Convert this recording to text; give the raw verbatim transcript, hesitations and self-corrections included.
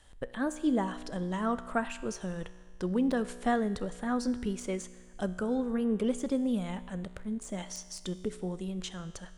But as he laughed, a loud crash was heard, the window fell into a thousand pieces, a gold ring glittered in the air, and the princess stood before the enchanter.